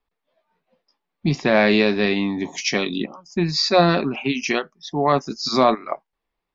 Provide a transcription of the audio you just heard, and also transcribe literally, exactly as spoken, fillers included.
Mi teɛya dayen deg ucali, telsa lḥiǧab, tuɣal tettẓalla.